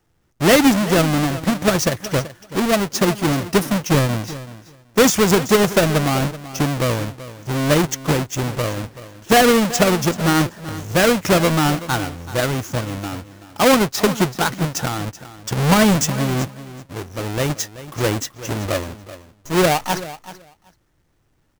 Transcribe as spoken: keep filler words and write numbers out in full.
Ladies and gentlemen, on Pink Price Extra, we want to take you on different journeys. This was a dear friend of mine, Jim Bowen, the late great Jim Bowen. Very intelligent man, a very clever man, and a very funny man. I want to take you back in time to my interview with the late great Jim Bowen. We are